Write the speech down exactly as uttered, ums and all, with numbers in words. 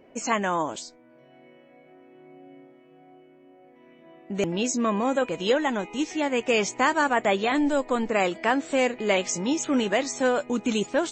sanos. Del mismo modo que dio la noticia de que estaba batallando contra el cáncer, la ex Miss Universo utilizó